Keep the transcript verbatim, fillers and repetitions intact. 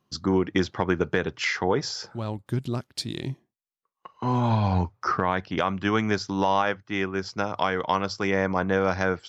good is probably the better choice. Well, good luck to you. Oh, crikey. I'm doing this live, dear listener. I honestly am. I never have